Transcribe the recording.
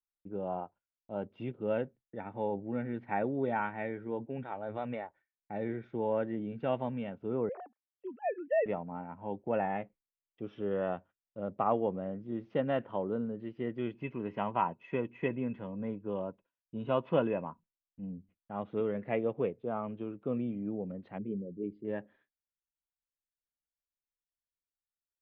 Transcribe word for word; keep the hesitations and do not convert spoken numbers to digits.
一个呃集合，然后无论是财务呀，还是说工厂那方面，还是说这营销方面，所有人表嘛，然后过来就是呃把我们就现在讨论的这些就是基础的想法确确定成那个营销策略嘛，嗯，然后所有人开一个会，这样就是更利于我们产品的这些